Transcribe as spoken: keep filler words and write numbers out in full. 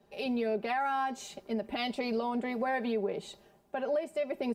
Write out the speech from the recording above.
in your garage, in the pantry, laundry, wherever you wish. But at least everything's